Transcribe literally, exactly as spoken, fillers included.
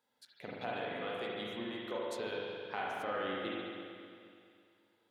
compelling. And I think you've really got to have very